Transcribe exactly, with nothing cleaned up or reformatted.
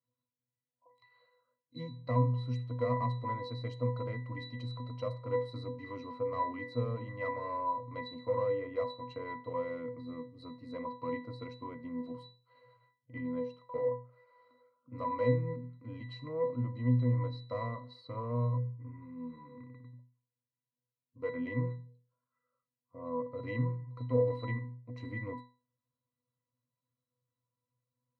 И там също така, аз поне не се сещам къде е туристическата част, където се забиваш в една улица и няма местни хора и е ясно, че то е за, за да ти вземат парите срещу един вурст или нещо такова. На мен лично любимите ми места са м- Берлин, а, Рим, като в Рим очевидно